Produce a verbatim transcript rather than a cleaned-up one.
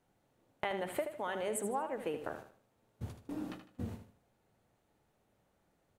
And the fifth one is water vapor.